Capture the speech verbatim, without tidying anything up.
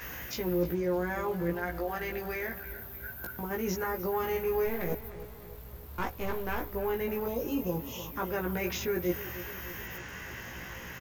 We'll be around. We're not going anywhere. Money's not going anywhere. I am not going anywhere either. I'm going to make sure that